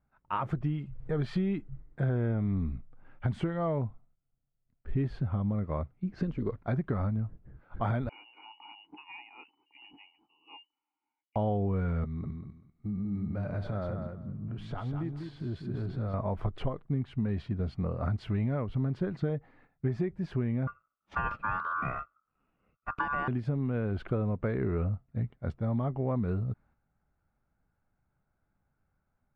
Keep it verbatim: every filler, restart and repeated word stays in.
Ah, fordi, jeg vil sige, øh, han synger jo pissehammerende godt. Helt sindssygt godt. Ej, det gør han jo. Og han... Og øh, altså, sangligt altså, og fortolkningsmæssigt og sådan noget. Og han svinger jo, som han selv sagde, hvis ikke det svinger, jeg har ligesom øh, skrevet mig bag øret. Ikke? Altså, den var meget god at med.